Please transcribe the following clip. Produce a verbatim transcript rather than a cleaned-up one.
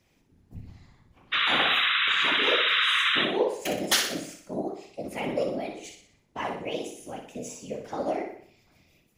School, so this is school. It's our language by race, like this your color.